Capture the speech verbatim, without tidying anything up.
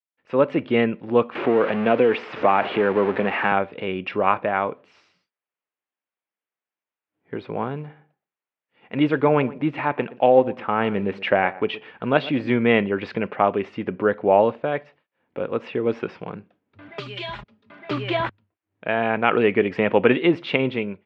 So let's again look for another spot here where we're going to have a dropout. Here's one. And these are going, these happen all the time in this track, which unless you zoom in, you're just going to probably see the brick wall effect. But let's hear, what's this one? Uh, not really a good example, but it is changing